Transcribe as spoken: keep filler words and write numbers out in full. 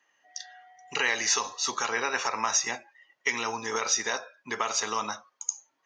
Realizó su carrera de farmacia en la Universidad de Barcelona.